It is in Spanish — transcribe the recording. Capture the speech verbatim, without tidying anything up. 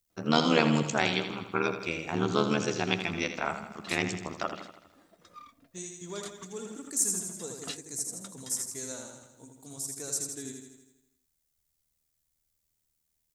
No duré mucho ahí, yo me acuerdo que a los dos meses ya me cambié de trabajo porque era insoportable. Sí, igual, igual creo que es ese tipo de gente que es como, como se queda, o como se queda siempre